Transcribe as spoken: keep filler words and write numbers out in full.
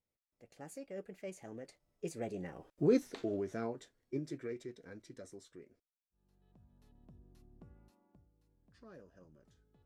The classic open-face helmet is ready now. With or without integrated anti-dazzle screen. Trial helmet.